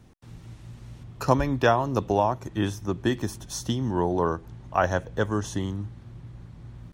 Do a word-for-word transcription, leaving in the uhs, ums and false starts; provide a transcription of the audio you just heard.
Coming down the block is the biggest steamroller I have ever seen.